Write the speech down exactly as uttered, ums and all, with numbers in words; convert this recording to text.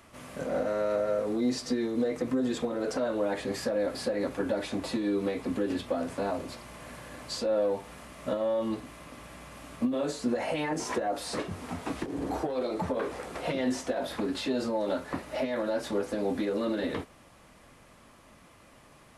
Uh, we used to make the bridges one at a time. We're actually setting up, setting up production to make the bridges by the thousands. So um, most of the hand steps, quote unquote, hand steps with a chisel and a hammer, that sort of thing, will be eliminated.